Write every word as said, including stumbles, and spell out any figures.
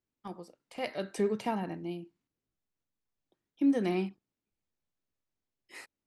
하고서 태, 어, 들고 태어나야 되네. 힘드네.